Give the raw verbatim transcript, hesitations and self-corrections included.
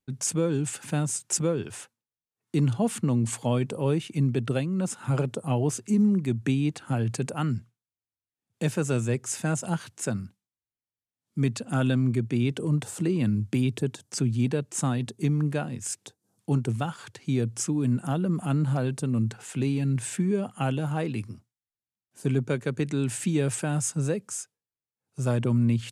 zwölf, Vers zwölf. In Hoffnung freut euch, in Bedrängnis harrt aus, im Gebet haltet an. Epheser sechs, Vers achtzehn. Mit allem Gebet und Flehen betet zu jeder Zeit im Geist und wacht hierzu in allem Anhalten und Flehen für alle Heiligen. Philipper Kapitel vier, Vers sechs. Seid um nichts